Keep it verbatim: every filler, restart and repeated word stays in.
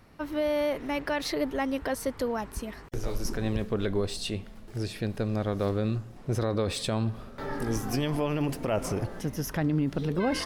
W najgorszych dla niego sytuacjach. Z odzyskaniem niepodległości, ze świętem narodowym, z radością. Z dniem wolnym od pracy. Z odzyskaniem niepodległości.